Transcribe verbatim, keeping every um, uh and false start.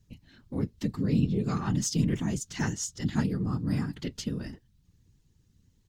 or the grade you got on a standardized test and how your mom reacted to it.